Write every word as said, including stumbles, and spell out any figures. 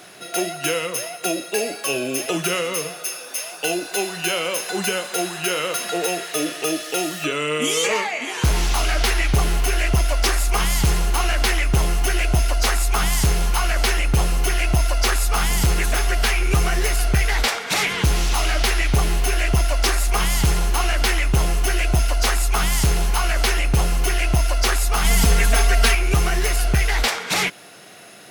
Oh yeah, oh oh oh, oh yeah. Oh oh yeah, oh yeah, oh yeah, oh oh oh oh oh yeah. Yeah. All I really want, really want for Christmas. All I really want, really want for Christmas. All I really want, really want for Christmas is everything on my list, baby. Hey. All I really want, really want for Christmas. All I really want, really want for Christmas. All I really want, really want for Christmas is everything on my list, baby. Hey.